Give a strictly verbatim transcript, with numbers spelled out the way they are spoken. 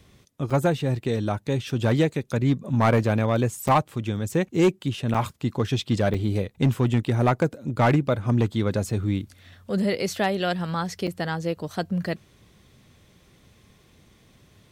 गजा शहर के इलाके शुजाइया के करीब मारे जाने वाले सात फौजियों में से एक की शनाख्त की कोशिश की जा रही है। इन फौजियों की हलाकत गाड़ी पर हमले की वजह से हुई। उधर इसराइल और हमास के इस तनाज़े को खत्म कर